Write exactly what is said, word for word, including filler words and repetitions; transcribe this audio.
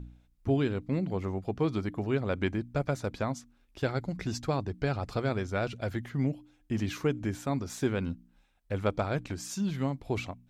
Pour y répondre, je vous propose de découvrir la B D Papa Sapiens, qui raconte l'histoire des pères à travers les âges avec humour et les chouettes dessins de Sévanie. Elle va paraître le six juin prochain.